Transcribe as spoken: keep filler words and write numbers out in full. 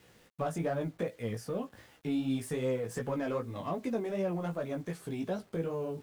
Básicamente eso, y se, se pone al horno. Aunque también hay algunas variantes fritas, pero